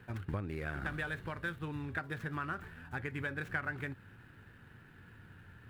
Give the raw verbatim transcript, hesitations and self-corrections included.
Bon dia. I també a les portes d'un cap de setmana aquest divendres que arrenquen